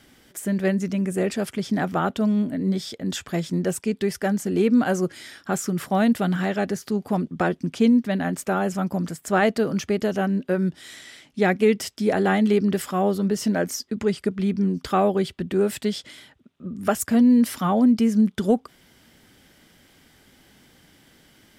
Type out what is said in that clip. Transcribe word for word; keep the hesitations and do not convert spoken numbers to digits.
sind, wenn sie den gesellschaftlichen Erwartungen nicht entsprechen. Das geht durchs ganze Leben. Also hast du einen Freund, wann heiratest du, kommt bald ein Kind, wenn eins da ist, wann kommt das zweite und später dann ähm, ja, gilt die alleinlebende Frau so ein bisschen als übrig geblieben, traurig, bedürftig. Was können Frauen diesem Druck